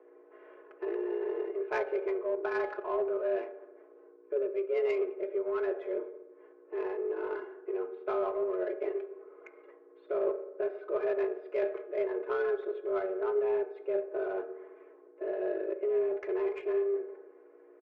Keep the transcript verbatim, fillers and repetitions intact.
In fact, you can go back all the way to the beginning if you wanted to, and uh, you know, start all over again. So let's go ahead and skip date and time since we've already done that. Skip the, the internet connection.